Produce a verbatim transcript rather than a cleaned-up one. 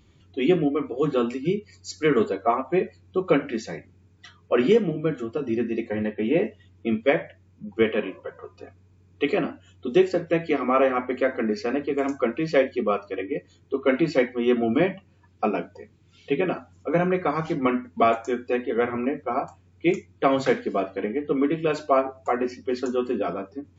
तो ये मूवमेंट बहुत जल्दी ही स्प्रेड होता है। कहाँ पे? तो कंट्री साइड। और ये मूवमेंट जो होता है धीरे धीरे कहीं ना कहीं ये इम्पैक्ट बेटर इम्पैक्ट होते हैं, ठीक है ना। तो देख सकते हैं कि हमारा यहाँ पे क्या कंडीशन है कि अगर हम कंट्री साइड की बात करेंगे तो कंट्री साइड में ये मूवमेंट अलग थे, ठीक है ना। अगर हमने कहा कि बात करते हैं कि अगर हमने कहा कि टाउन साइड की बात करेंगे तो मिडिल क्लास पार्टिसिपेशन जो थे ज्यादा थे,